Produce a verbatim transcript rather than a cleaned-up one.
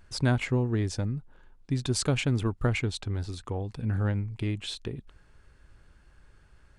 this natural reason, these discussions were precious to Missus Gold in her engaged state.